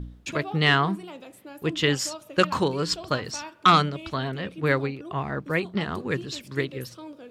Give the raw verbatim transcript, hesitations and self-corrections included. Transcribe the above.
right now, which is the coolest place on the planet, where we are right now, where this radio